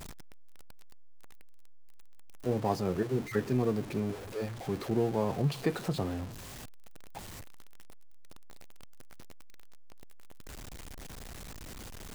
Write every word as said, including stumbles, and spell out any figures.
어, 맞아요. 외국 갈 때마다 느끼는 건데, 거기 도로가 엄청 깨끗하잖아요.